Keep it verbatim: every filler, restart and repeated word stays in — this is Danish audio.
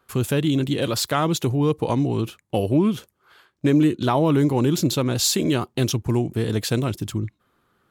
fået fat i en af de allerskarpeste hoveder på området overhovedet, nemlig Laura Lynggaard Nielsen, som er senior antropolog ved Alexandra Instituttet.